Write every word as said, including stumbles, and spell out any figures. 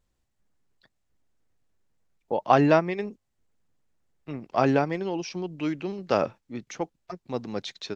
O Allame'nin hı, Allame'nin oluşumu duydum da çok bakmadım açıkçası.